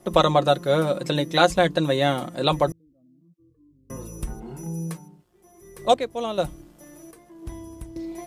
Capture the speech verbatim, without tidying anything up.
போகிற மாதிரி தான் இருக்கு. இதில் நீ கிளாஸ்லாம் எடுத்துன்னு வையன், எல்லாம் பட் ஓகே போகலாம்ல.